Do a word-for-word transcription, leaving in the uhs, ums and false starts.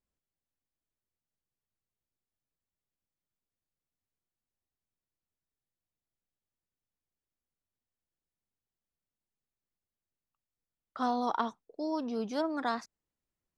Kalau aku jujur ngerasa